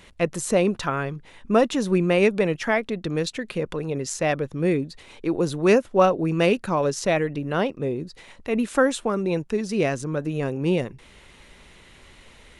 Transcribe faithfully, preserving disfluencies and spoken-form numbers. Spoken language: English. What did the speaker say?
At the same time, much as we may have been attracted to Mister Kipling and his Sabbath moods, it was with what we may call his Saturday night moods that he first won the enthusiasm of the young men.